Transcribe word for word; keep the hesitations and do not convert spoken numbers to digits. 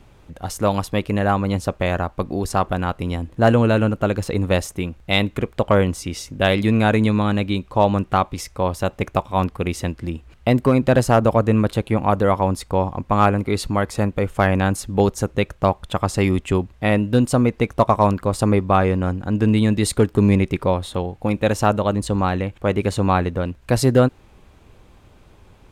As long as may kinalaman yan sa pera, pag-uusapan natin yan. Lalong-lalo na talaga sa investing and cryptocurrencies. Dahil yun nga rin yung mga naging common topics ko sa TikTok account ko recently. And kung interesado ka din ma-check yung other accounts ko, ang pangalan ko is Mark Senpai Finance, both sa TikTok tsaka sa YouTube. And dun sa may TikTok account ko, sa may bio nun, andun din yung Discord community ko. So kung interesado ka din sumali, pwede ka sumali dun. Kasi dun,